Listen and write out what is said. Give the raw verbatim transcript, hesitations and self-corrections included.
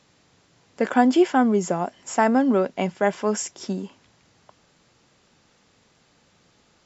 D'Kranji Farm Resort Simon Road and Raffles Quay